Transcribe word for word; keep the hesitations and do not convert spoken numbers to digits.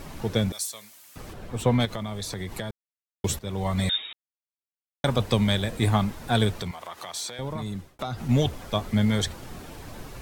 kuten tässä on somekanavissakin keskustelua, niin Kärpät on meille ihan älyttömän rakas seura, niinpä. Mutta me myöskin